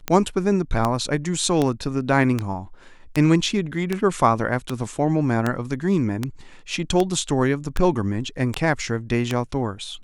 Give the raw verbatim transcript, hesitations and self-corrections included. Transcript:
Once within the palace, I drew Sola to the dining hall, and when she had greeted her father after the formal manner of the green men, she told the story of the pilgrimage and capture of Dejah Thoris.